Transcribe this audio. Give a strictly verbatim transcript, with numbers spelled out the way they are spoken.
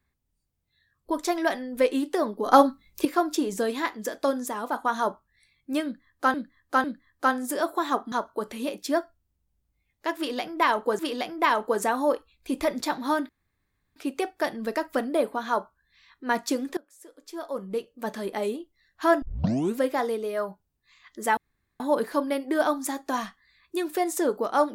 Cuộc tranh luận về ý tưởng của ông thì không chỉ giới hạn giữa tôn giáo và khoa học, nhưng còn, còn, còn giữa khoa học học của thế hệ trước. Các vị lãnh đạo của vị lãnh đạo của giáo hội thì thận trọng hơn khi tiếp cận với các vấn đề khoa học, mà chứng thực sự chưa ổn định vào thời ấy hơn với Galileo. Giáo hội không nên đưa ông ra tòa, nhưng phiên xử của ông